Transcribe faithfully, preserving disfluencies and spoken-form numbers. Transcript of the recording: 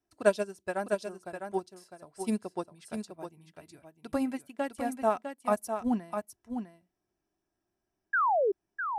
Încurajează speranța celor care pot sau simt că pot mișca ceva din interior. După investigația asta, ați spune, ați spune